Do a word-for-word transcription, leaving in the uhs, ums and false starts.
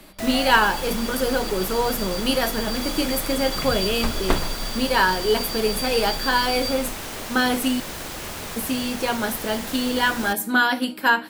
Mira, es un proceso gozoso, mira, solamente tienes que ser coherente, mira, la experiencia de vida cada vez es más sencilla, más tranquila, más mágica,